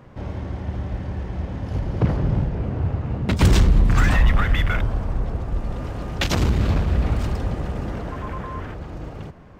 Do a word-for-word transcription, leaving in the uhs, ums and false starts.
Броня не пробита.